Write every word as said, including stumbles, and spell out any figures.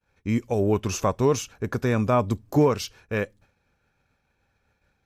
e ou outros fatores que têm dado cores